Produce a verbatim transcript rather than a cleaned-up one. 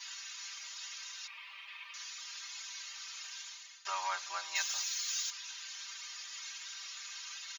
Давай, планета.